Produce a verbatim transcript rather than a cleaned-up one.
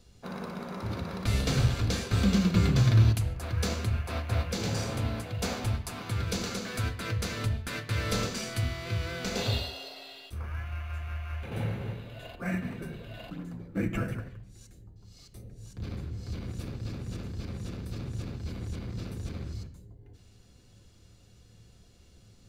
Matrix.